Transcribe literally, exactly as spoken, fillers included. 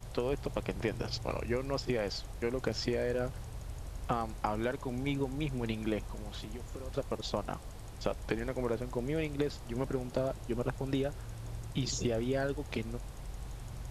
todo esto para que entiendas. Bueno, yo no hacía eso. Yo lo que hacía era um, hablar conmigo mismo en inglés, como si yo fuera otra persona. O sea, tenía una conversación conmigo en inglés, yo me preguntaba, yo me respondía, y si había algo que no